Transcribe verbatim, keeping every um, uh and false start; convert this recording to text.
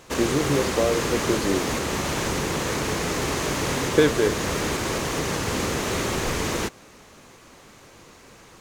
Fiz os meus básicos, inclusive. P V.